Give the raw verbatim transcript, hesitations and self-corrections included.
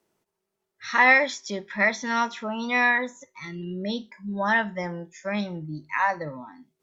Hires two personal trainers and make one of them train the other one.